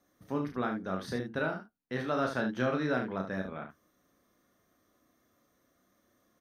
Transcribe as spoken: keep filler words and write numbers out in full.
El fons blanc del centre és la de Sant Jordi d'Anglaterra.